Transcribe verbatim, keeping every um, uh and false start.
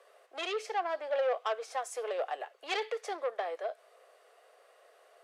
നിരീശ്വരവാദികളെയോ അവിശ്വാസികളെയോ അല്ല. ഇരട്ടച്ചങ്കുണ്ടായത്